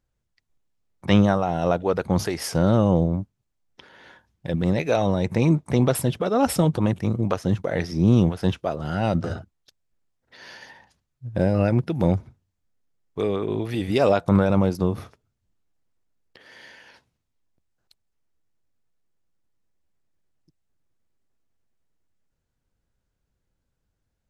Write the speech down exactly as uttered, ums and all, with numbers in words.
Tem a, La- a Lagoa da Conceição, é bem legal lá. E tem, tem bastante badalação também, tem bastante barzinho, bastante balada. É, lá é muito bom. Eu, eu vivia lá quando eu era mais novo.